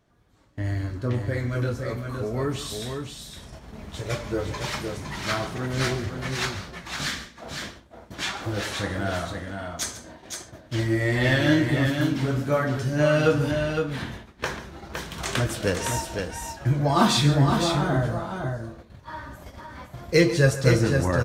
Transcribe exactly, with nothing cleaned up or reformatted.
And double paying windows, of course. Of course. Check out the, the bathroom. Let's check it out. Check it out. And, and with garden tub. What's this? What's this? Washer, washer, dryer. It just doesn't it just work.